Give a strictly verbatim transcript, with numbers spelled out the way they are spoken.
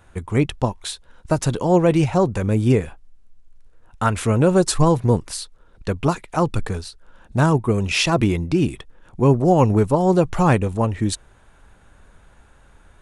a great box that had already held them a year. And for another twelve months, the black alpacas, now grown shabby indeed, were worn with all the pride of one whose